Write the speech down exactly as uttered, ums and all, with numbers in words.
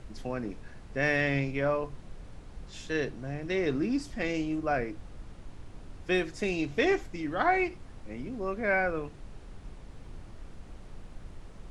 twenty. Dang, yo. Shit, man. They at least paying you like fifteen fifty, right? And you look at them.